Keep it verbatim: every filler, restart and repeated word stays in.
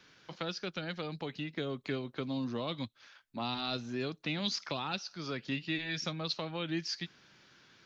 Confesso que eu também falei um pouquinho que eu, que eu, que eu não jogo, mas eu tenho uns clássicos aqui que são meus favoritos, que